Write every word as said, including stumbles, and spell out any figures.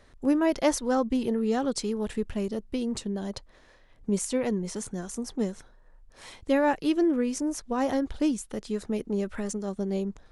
We might as well be in reality what we played at being tonight, Mister and Missus Nelson Smith. There are even reasons why I'm pleased that you've made me a present of the name.